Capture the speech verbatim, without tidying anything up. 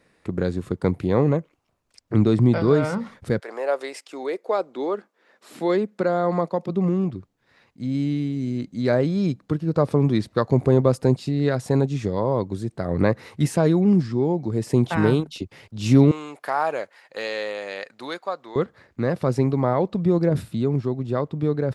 que o Brasil foi campeão, né? Em dois mil e dois, uhum. foi a primeira vez que o Equador foi para uma Copa do Mundo. E, e aí, por que eu tava falando isso? Porque eu acompanho bastante a cena de jogos e tal, né? E saiu um jogo recentemente ah. de um cara é, do Equador, né? Fazendo uma autobiografia, um jogo de autobiografia